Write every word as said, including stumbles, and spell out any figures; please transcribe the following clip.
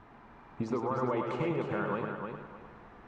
He's the runaway king, apparently.